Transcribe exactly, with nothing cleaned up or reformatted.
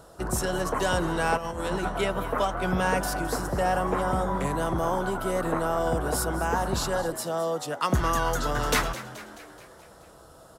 Till it's done, I don't really give a fuck, and my excuse is that I'm young and I'm only getting older. Somebody should've told you I'm on one.